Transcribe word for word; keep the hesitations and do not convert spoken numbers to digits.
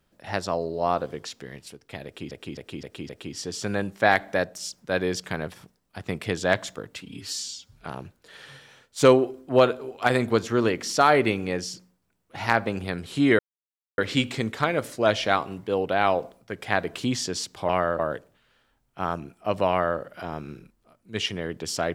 has a lot of experience with catechesis, and in fact, that's that is kind of, I think, his expertise. Um, so what I think what's really exciting is having him here. He can kind of flesh out and build out the catechesis part um, of our um, missionary discipleship